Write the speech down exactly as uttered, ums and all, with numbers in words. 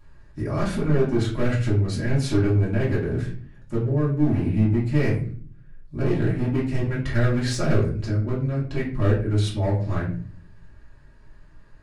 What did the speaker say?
The oftener this question was answered in the negative, the more moody he became. Later he became entirely silent and would not take part in a small climb.